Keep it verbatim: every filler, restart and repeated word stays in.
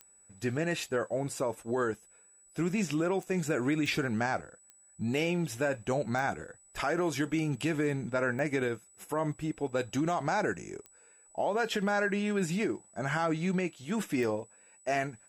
diminish their own self-worth through these little things that really shouldn't matter. Names that don't matter. Titles you're being given that are negative from people that do not matter to you. All that should matter to you is you and how you make you feel and